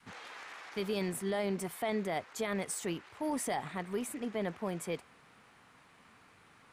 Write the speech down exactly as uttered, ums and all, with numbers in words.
Vivian's lone defender, Janet Street Porter, had recently been appointed